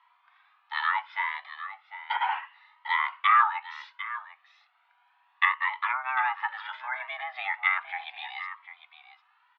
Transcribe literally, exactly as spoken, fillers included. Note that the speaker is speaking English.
And I said, and I said, uh, Alex, Alex. I, I, I don't remember if I said this before he beat his or after he beat his. After he beat his.